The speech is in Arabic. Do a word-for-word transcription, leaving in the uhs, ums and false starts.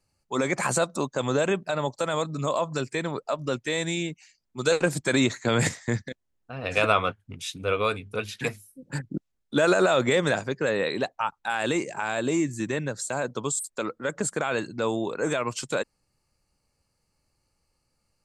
ولو جيت حسبته كمدرب انا مقتنع برضه ان هو افضل تاني افضل تاني مدرب في التاريخ كمان. لا يا جدع، ما مش الدرجه دي، ما تقولش كده. لا لا لا، هو جامد على فكره يعني. لا ع- علي علي زيدان نفسها، انت بص، انت ركز كده على، لو رجع الماتشات